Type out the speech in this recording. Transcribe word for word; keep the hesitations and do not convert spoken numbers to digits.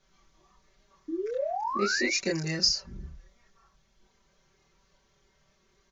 лисичкин лес